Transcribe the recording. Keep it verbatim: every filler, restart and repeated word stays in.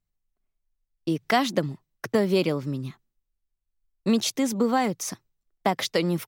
И каждому, кто верил в меня. Мечты сбываются, так что ни в